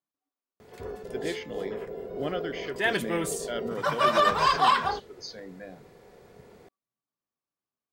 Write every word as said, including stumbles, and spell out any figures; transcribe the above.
Additionally, one other ship Damage was named boost. Admiral W S Sims for the same man.